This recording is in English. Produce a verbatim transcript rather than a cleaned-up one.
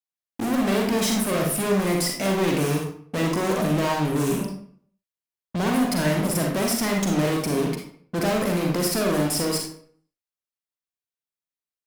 Even meditation for a few minutes every day will go a long way. Morning time is the best time to meditate without any disturbances